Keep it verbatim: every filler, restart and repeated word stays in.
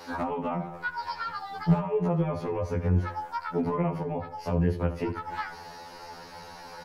Saluda. La ruta de una sola second. Un program frumos sau despărțit.